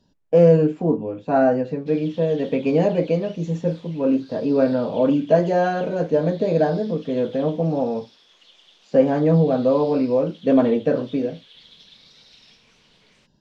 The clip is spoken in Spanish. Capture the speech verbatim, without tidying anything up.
El fútbol, o sea, yo siempre quise, de pequeño de pequeño quise ser futbolista. Y bueno, ahorita ya relativamente grande, porque yo tengo como seis años jugando voleibol de manera interrumpida.